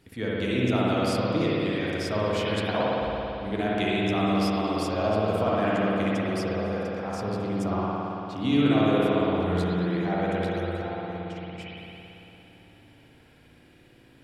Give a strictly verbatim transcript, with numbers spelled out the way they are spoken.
If you have gains on those, so be it. You have to sell those shares out. You're going to have gains on those, on those sales, or the fund manager will have gains on those sales. They have to pass those gains on to you and other fund holders, and there you have it. There's a